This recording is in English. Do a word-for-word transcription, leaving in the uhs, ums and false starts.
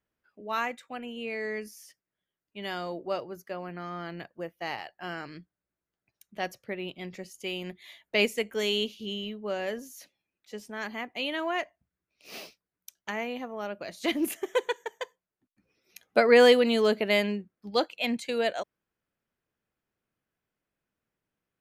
why twenty years? You know, what was going on with that? Um, that's pretty interesting. Basically, he was just not happy. You know what? I have a lot of questions. But really, when you look at in, look into it a